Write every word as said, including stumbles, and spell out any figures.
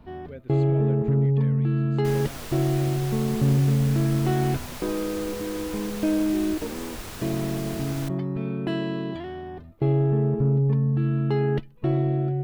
where the smaller tributaries spread out.